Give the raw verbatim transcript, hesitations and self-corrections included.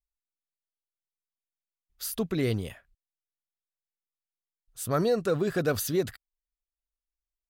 Вступление. С момента выхода в свет